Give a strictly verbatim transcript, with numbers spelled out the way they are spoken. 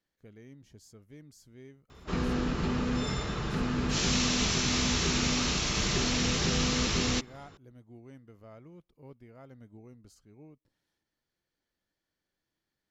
כללים שסבים סביב דירה למגורים בבעלות או דירה למגורים בסחירות.